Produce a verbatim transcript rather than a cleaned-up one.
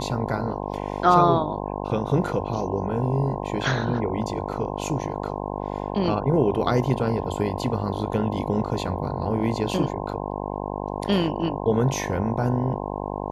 相干了。像很很可怕，我们学校里面有一节课数学课，啊、嗯呃，因为我读 I T 专业的，所以基本上都是跟理工科相关。然后有一节数学课，嗯嗯，我们全班